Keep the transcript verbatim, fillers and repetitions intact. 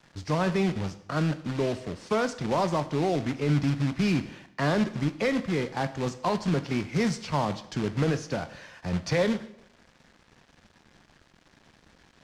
His driving was unlawful. First, he was, after all, the N D P P, and the N P A Act was ultimately his charge to administer. And ten,